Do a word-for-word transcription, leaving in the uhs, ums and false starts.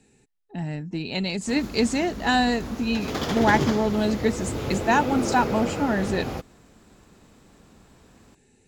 Uh, the and is it is it uh the the Wacky World of Mezgris? Is is that one stop motion or is it?